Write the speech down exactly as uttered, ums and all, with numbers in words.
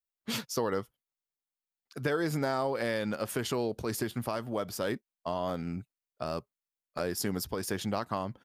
sort of. There is now an official PlayStation five website on, uh, I assume it's PlayStation dot com,